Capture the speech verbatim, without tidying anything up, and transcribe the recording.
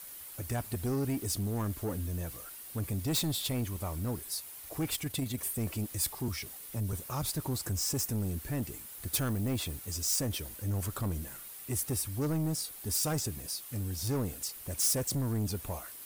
Adaptability is more important than ever. When conditions change without notice, quick strategic thinking is crucial. And with obstacles consistently impending, determination is essential in overcoming them. It's this willingness, decisiveness, and resilience that sets Marines apart.